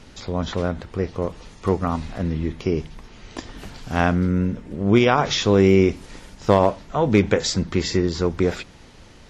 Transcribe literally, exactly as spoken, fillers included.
to launch a Learn to Play co programme in the U K. Um, we actually thought, oh, it'll be bits and pieces, there'll be a few